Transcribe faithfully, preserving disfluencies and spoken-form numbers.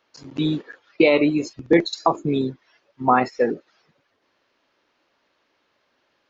beak carries bits of me, myself.